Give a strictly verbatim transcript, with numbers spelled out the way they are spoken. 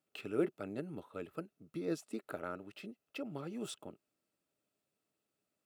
کھلٲڑۍ پننین مخٲلفن بے عزتی کران وچھنۍ چھ مایوس کن۔